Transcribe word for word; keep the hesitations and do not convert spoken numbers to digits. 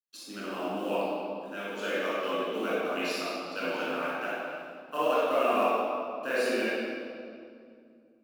nimenomaan mua. Ne usein katsoo niin tubettamista semmosena, että aloita kanava, tee sinne